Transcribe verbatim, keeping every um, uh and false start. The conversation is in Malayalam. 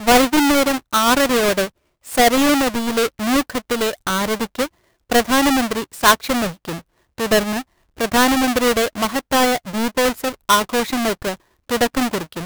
വൈകുന്നേരം ആറരയോടെ സരയൂ നദിയിലെ ന്യൂഘട്ടിലെ ആരതിക്ക് പ്രധാനമന്ത്രി സാക്ഷ്യം വഹിക്കും. തുടർന്ന് പ്രധാനമന്ത്രിയുടെ മഹത്തായ ദീപോത്സവ് ആഘോഷങ്ങൾക്ക് തുടക്കം കുറിക്കും.